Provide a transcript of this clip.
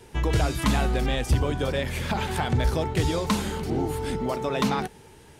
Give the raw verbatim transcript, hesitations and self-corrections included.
Cobra al final de mes y voy de oreja, mejor que yo. Uf, guardo la imagen